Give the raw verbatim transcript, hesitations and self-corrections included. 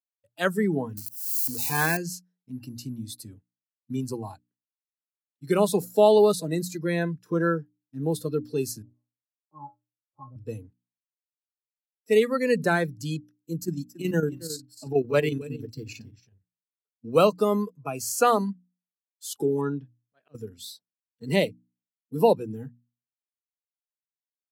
Everyone who has and continues to means a lot. You can also follow us on Instagram, Twitter, and most other places. Bang. Today we're going to dive deep into the innards of a wedding invitation. Welcome by some, scorned by others. And hey, we've all been there.